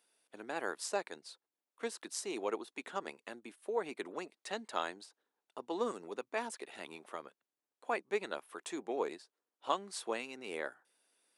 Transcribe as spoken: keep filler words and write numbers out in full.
In a matter of seconds, Chris could see what it was becoming, and before he could wink ten times, a balloon with a basket hanging from it, quite big enough for two boys, hung swaying in the air.